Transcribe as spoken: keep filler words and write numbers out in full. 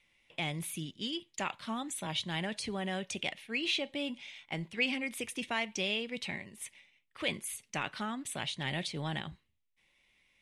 nce.com slash 90210 to get free shipping and three hundred sixty-five day returns. Quince.com slash 90210.